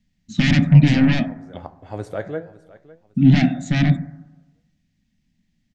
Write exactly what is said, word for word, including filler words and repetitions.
صارت عندي هواء. مح- محافظ في اكلك؟ لا، صارت